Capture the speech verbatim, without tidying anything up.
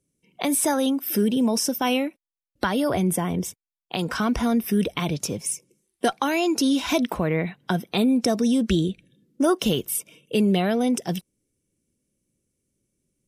and selling food emulsifier, bioenzymes, and compound food additives. The R and D headquarters of N W B locates in Maryland of